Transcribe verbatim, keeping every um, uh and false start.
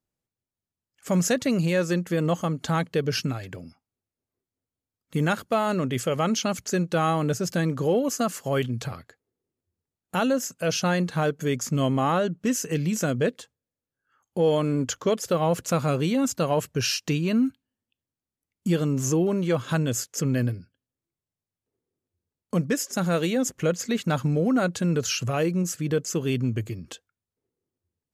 Vom Setting her sind wir noch am Tag der Beschneidung. Die Nachbarn und die Verwandtschaft sind da und es ist ein großer Freudentag. Alles erscheint halbwegs normal bis Elisabeth und kurz darauf Zacharias darauf bestehen, ihren Sohn Johannes zu nennen. Und bis Zacharias plötzlich nach Monaten des Schweigens wieder zu reden beginnt.